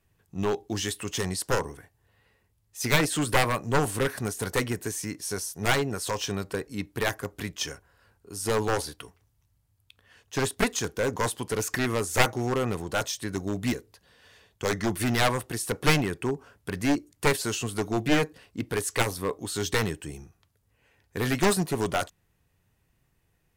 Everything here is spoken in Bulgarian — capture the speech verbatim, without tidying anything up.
но ожесточени спорове. Сега Исус дава нов връх на стратегията си с най-насочената и пряка притча за лозето. Чрез притчата Господ разкрива заговора на водачите да го убият. Той ги обвинява в престъплението, преди те всъщност да го убият, и предсказва осъждението им. Религиозните водачи